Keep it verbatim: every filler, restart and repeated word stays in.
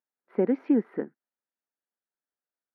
セルシウス。